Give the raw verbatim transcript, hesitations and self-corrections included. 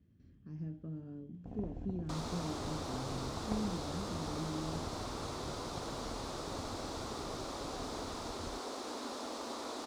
I have uh, do a freelancer